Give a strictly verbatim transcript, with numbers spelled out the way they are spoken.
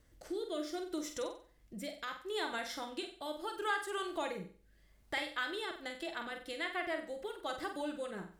খুব অসন্তুষ্ট যে আপনি আমার সঙ্গে অভদ্র আচরণ করেন, তাই আমি আপনাকে আমার কেনাকাটার গোপন কথা বলবো না।